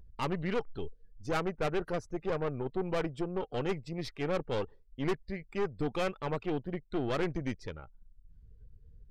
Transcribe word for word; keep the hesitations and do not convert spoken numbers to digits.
আমি বিরক্ত যে আমি তাদের কাছ থেকে আমার নতুন বাড়ির জন্য অনেক জিনিস কেনার পর ইলেকট্রিকের দোকান আমাকে অতিরিক্ত ওয়ারেন্টি দিচ্ছে না।